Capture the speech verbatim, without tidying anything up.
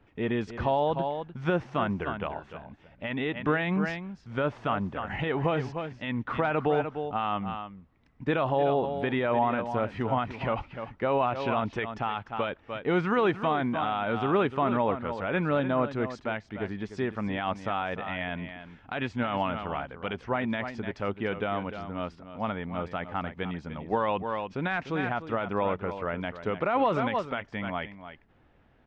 It is called the Thunder Dolphin, and it brings the thunder. It was incredible. Um, did a whole video on it, so if you want to go go watch it on TikTok. But it was really fun. Uh, it was a really fun roller coaster. I didn't really know what to expect because you just see it from the outside, and I just knew I wanted to ride it. But it's right next to the Tokyo Dome, which is the most one of the most iconic venues in the world. So naturally, you have to ride the roller coaster right next to it. But I wasn't expecting like